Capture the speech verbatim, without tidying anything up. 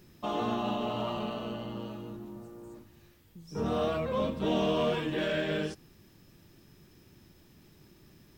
Zakon to jest